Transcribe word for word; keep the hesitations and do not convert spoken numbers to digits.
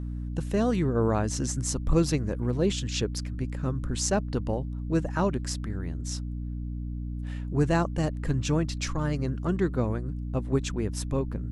The failure arises in supposing that relationships can become perceptible without experience, without that conjoint trying and undergoing of which we have spoken.